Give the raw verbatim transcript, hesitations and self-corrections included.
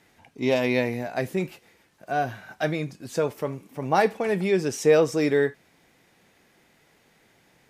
Yeah, yeah, yeah. I think, uh, I mean, so from, from my point of view as a sales leader,